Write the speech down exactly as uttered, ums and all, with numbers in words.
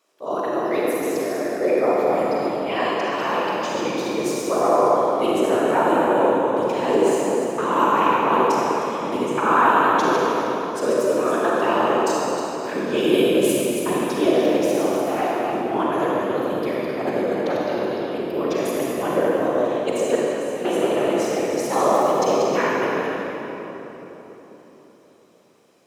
Well, I'm a great sister, a great girlfriend, and I contribute to this world things that are valuable because uh, I want to and because I enjoy them. So it's not about creating this idea of yourself that you want other people to think you're incredibly productive and gorgeous and wonderful. It's the idea of yourself and taking action.